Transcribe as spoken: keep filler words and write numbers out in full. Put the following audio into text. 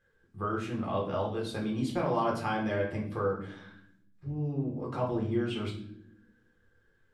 version of Elvis. I mean, he spent a lot of time there, I think, for ooh, a couple of years or